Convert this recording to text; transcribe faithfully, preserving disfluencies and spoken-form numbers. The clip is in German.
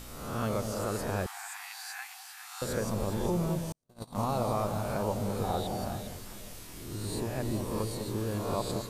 Oh mein Gott, das ist alles geheilt. Das wäre jetzt noch was oben. Ah, da war drei Wochen alles. So happy, was du glaubst.